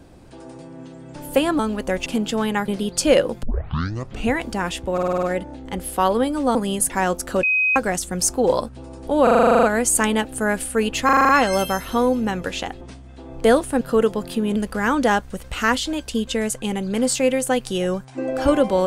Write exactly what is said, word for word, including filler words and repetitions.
Family with their can join our community too. Parent dashboard and following along the child's code progress from school, or sign up for a free trial of our home membership. Built from Kodable community from the ground up with passionate teachers and administrators like you, Kodable